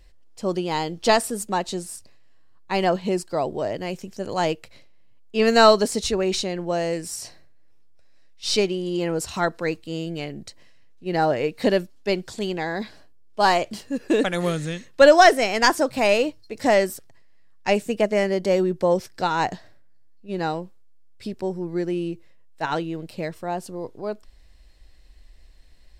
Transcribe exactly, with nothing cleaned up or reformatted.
till the end, just as much as I know his girl would. And I think that, like, even though the situation was shitty and it was heartbreaking and, you know, it could have been cleaner, but but it wasn't. But it wasn't, and that's okay, because I think at the end of the day we both got, you know, people who really value and care for us. We're, we're